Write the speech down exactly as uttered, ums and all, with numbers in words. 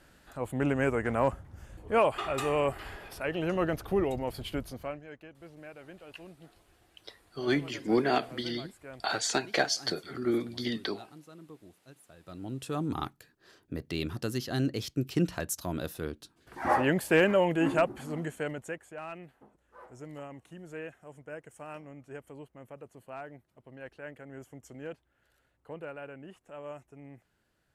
auf einen Millimeter genau. Ja, also ist eigentlich immer ganz cool oben auf den Stützen. Vor allem hier geht ein bisschen mehr der Wind als unten. Rue du Mona Billy à Saint-Cast-le-Guildo. An seinem Beruf als Seilbahnmonteur mag. Mit dem hat er sich einen echten Kindheitstraum erfüllt. Die jüngste Erinnerung, die ich habe, ist ungefähr mit sechs Jahren. Da sind wir am Chiemsee auf den Berg gefahren und ich habe versucht, meinen Vater zu fragen, ob er mir erklären kann, wie das funktioniert. Konnte er leider nicht, aber dann